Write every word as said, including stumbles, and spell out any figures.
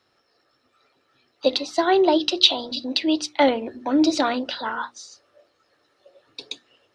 The design later changed into its own one design class.